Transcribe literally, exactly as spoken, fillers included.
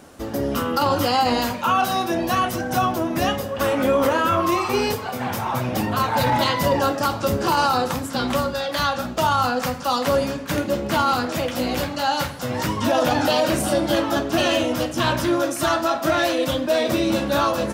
Oh yeah. All of the nights I don't remember when you're around me. I've been dancing on top of cars and stumbling out of bars. I follow you through the dark, can't get enough. You're the medicine in the pain, the tattoo inside my brain, and baby, you know it's